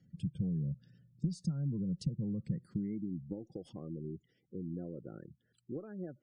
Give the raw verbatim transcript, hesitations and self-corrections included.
tutorial. This time we're going to take a look at creating vocal harmony in Melodyne. What I have